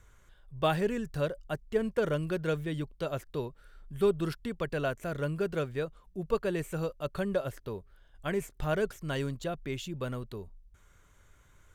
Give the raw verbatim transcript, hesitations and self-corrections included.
बाहेरील थर अत्यंत रंगद्रव्ययुक्त असतो, जो दृष्टिपटलाचा रंगद्रव्य उपकलेसह अखंड असतो आणि स्फारक स्नायूंच्या पेशी बनवतो.